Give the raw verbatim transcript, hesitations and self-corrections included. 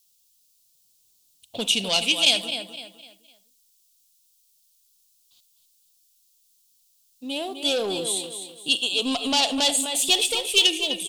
Continuar vivendo. Meu Deus. E, e, mas, mas se eles têm um filho juntos,